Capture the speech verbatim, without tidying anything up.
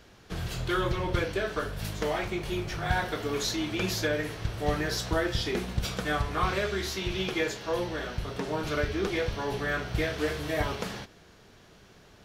They're a little bit different, so I can keep track of those C V settings on this spreadsheet. Now, not every C V gets programmed, but the ones that I do get programmed get written down.